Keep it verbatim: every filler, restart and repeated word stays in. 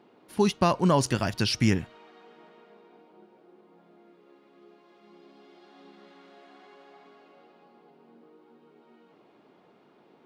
Furchtbar unausgereiftes Spiel.